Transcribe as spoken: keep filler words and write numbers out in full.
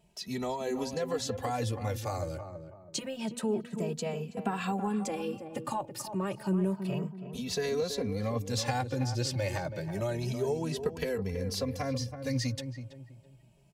You know, I was never surprised with my father. Jimmy had talked with A J about how one day the cops might come knocking. He say, listen, you know, if this happens, this may happen. You know what I mean? He always prepared me, and sometimes things he...